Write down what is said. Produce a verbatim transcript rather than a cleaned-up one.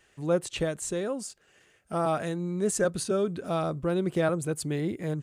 Let's Chat Sales. Uh, in this episode, uh, Brendan McAdams, that's me, and